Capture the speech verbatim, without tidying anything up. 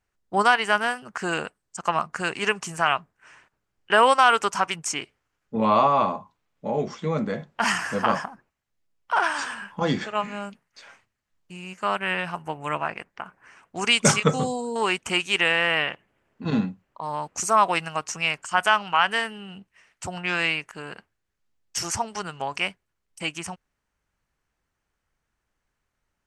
모나리자는 그, 잠깐만, 그 이름 긴 사람. 레오나르도 다빈치. 와, 어우, 훌륭한데? 대박. 아이, 그러면 이거를 한번 물어봐야겠다. 우리 지구의 대기를 음, 어, 구성하고 있는 것 중에 가장 많은 종류의 그 주 성분은 뭐게? 대기 성,